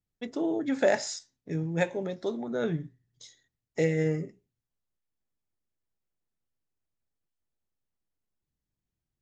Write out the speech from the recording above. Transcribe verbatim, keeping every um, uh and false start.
muito diverso. Eu recomendo todo mundo a ver. É,